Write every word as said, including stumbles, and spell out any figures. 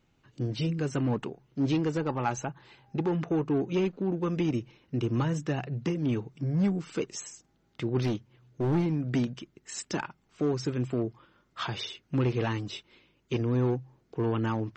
njinga za moto, njinga za kapalasa, ndipo mphoto yayikulu kwambiri ndi Mazda Demio New Face. Tikuti win big star four seven four hash mulekelanji inuyo kulowa nawo